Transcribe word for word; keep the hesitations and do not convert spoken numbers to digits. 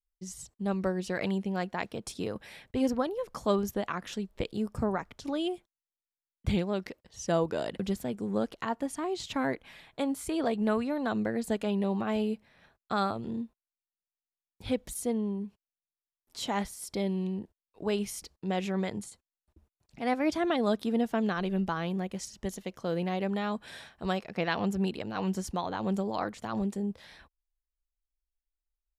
numbers or anything like that get to you, because when you have clothes that actually fit you correctly, they look so good. Just like look at the size chart and see, like, know your numbers. Like, I know my um hips and chest and waist measurements, and every time I look, even if I'm not even buying like a specific clothing item now, I'm like, okay, that one's a medium, that one's a small, that one's a large, that one's in